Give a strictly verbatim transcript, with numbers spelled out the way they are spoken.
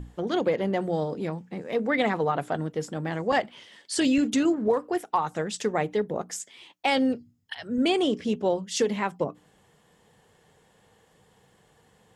a little bit, and then we'll, you know, we're going to have a lot of fun with this no matter what. So you do work with authors to write their books, and many people should have books.